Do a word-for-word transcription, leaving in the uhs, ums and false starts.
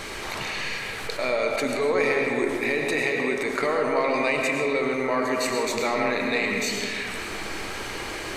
Uh, to go ahead with head-to-head with the current model nineteen eleven market's most dominant names.